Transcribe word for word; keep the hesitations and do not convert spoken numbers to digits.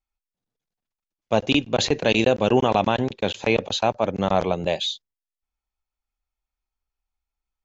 Petite va ser traïda per un alemany que es feia passar per neerlandès.